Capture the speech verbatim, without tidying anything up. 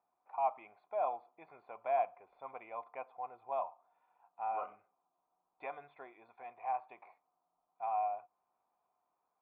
copying spells isn't so bad because somebody else gets one as well. Um, right. Demonstrate is a fantastic uh,